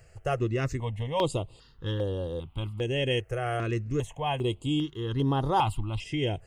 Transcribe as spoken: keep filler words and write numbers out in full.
di Africo Gioiosa eh, per vedere tra le due squadre chi eh, rimarrà sulla scia